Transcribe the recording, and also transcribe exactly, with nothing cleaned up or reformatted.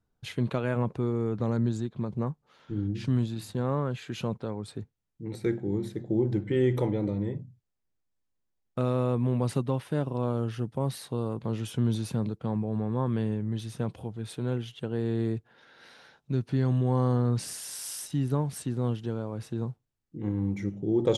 Je fais une carrière un peu dans la musique maintenant. Je suis Mhm. musicien et je suis chanteur aussi. C'est cool, c'est cool. Depuis combien d'années? Euh, bon, bah, ça doit faire, euh, je pense, euh, ben, je suis musicien depuis un bon moment, mais musicien professionnel, je dirais depuis au moins six ans, six ans, je dirais, ouais, six ans. Hmm, du coup, tu as